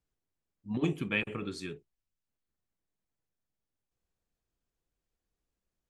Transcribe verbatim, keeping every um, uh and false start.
Muito bem produzido.